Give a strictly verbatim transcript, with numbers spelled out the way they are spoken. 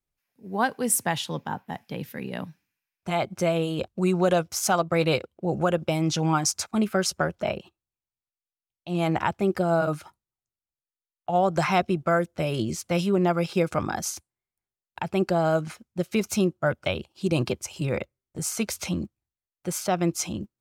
What was special about that day for you? That day, we would have celebrated what would have been Juwan's twenty-first birthday. And I think of all the happy birthdays that he would never hear from us. I think of the fifteenth birthday, he didn't get to hear it. The sixteenth, the seventeenth,